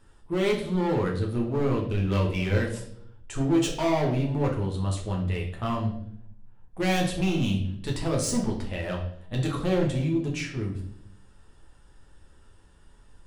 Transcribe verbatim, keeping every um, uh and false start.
Great lords of the world below the earth, to which all we mortals must one day come, grant me to tell a simple tale and declare unto you the truth.